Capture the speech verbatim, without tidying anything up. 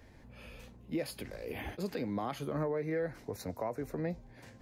yesterday. I was thinking Masha's on her way here with some coffee for me.